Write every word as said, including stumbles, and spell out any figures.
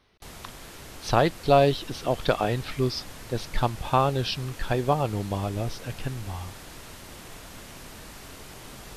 Zeitgleich ist auch der Einfluss des kampanischen Caivano-Malers erkennbar.